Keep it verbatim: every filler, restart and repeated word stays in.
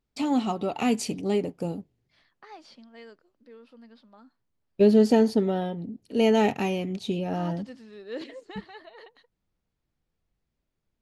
唱了好多爱情类的歌，爱情类的歌，比如说那个什么比如说像什么恋爱 I M G 啊，对啊，对对对对对，